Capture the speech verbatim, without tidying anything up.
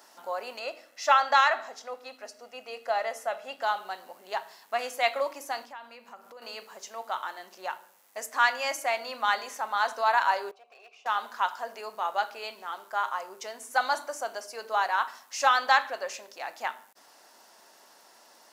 गौरी ने शानदार भजनों की प्रस्तुति देकर सभी का मन मोह लिया। वहीं सैकड़ों की संख्या में भक्तों ने भजनों का आनंद लिया। स्थानीय सैनी माली समाज द्वारा आयोजित एक शाम खाखल देव बाबा के नाम का आयोजन समस्त सदस्यों द्वारा शानदार प्रदर्शन किया गया।